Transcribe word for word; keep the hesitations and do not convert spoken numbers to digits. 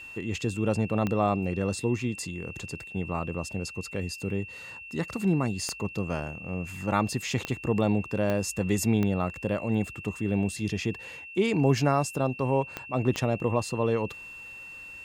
Ještě zdůraznit, ona byla nejdéle sloužící předsedkyní vlády vlastně ve skotské historii. Jak to vnímají Skotové v rámci všech těch problémů, které jste vy zmínila, které oni v tuto chvíli musí řešit? I možná stran toho Angličané prohlasovali od